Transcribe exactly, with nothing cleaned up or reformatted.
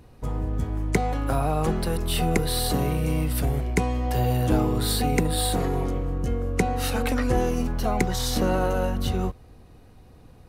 I hope that you are safe and that I will see you soon. If I can lay down beside you.